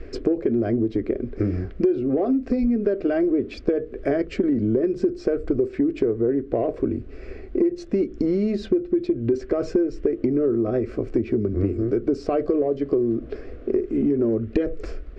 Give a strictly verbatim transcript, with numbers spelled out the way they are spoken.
spoken language again. Mm-hmm. There's one thing in that language that actually lends itself to the future very powerfully. It's the ease with which it discusses the inner life of the human mm-hmm. being, the, the psychological, you know, depth